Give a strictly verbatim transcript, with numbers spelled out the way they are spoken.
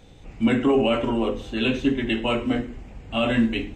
Metro Water Works, Electricity Department, R and B.